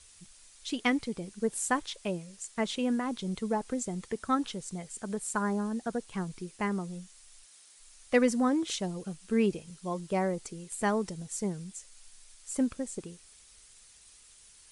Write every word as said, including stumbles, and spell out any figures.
She entered it with such airs as she imagined to represent the consciousness of the scion of a county family. There is one show of breeding vulgarity seldom assumes: simplicity.